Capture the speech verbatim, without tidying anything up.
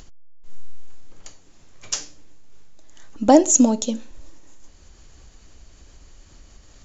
бен смоки